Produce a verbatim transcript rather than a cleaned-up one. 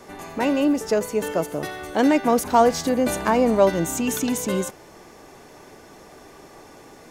My name is Josie Escoto. Unlike most college students, I enrolled in C C C's